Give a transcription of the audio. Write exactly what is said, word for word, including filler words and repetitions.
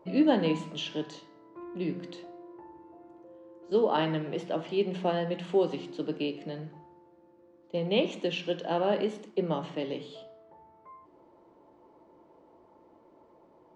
im übernächsten Schritt lügt. So einem ist auf jeden Fall mit Vorsicht zu begegnen. Der nächste Schritt aber ist immer fällig.